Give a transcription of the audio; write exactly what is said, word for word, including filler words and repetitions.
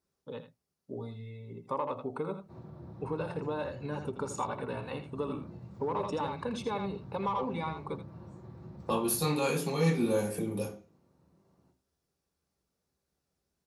آه، وطردك وكده. وفي الاخر بقى نهت القصه على كده، يعني ايه، فضل حوارات يعني، ما كانش يعني كان معقول يعني وكده. طب استنى، ده اسمه ايه الفيلم ده؟